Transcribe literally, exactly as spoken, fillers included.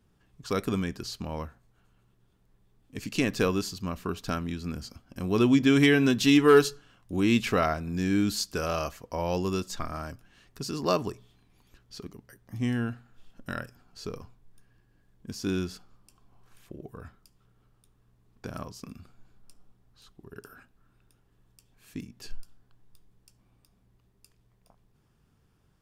Because I could have made this smaller. If you can't tell, this is my first time using this. And what do we do here in the Gverse? We try new stuff all of the time because it's lovely. So go back here. All right. So this is four thousand square feet.